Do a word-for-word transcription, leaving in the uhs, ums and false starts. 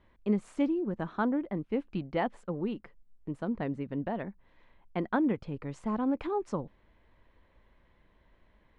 In a city with a hundred and fifty deaths a week, and sometimes even better, an undertaker sat on the council.